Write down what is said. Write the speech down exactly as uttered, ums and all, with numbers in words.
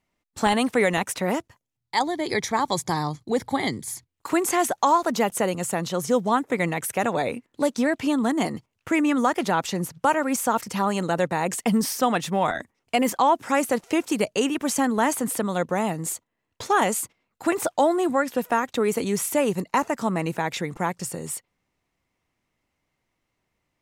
Planning for your next trip? Elevate your travel style with Quince. Quince has all the jet-setting essentials you'll want for your next getaway, like European linen, premium luggage options, buttery soft Italian leather bags, and so much more. And is all priced at fifty to eighty percent less than similar brands. Plus, Quince only works with factories that use safe and ethical manufacturing practices.